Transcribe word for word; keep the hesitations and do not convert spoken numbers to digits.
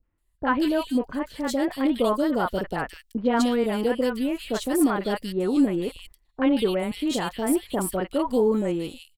काही लोक मुखाच्छादन आणि गॉगल वापरतात, ज्यामुळे रंगद्रव्ये श्वसन मार्गात येऊ नयेत आणि डोळ्यांशी रासायनिक संपर्क होऊ नये.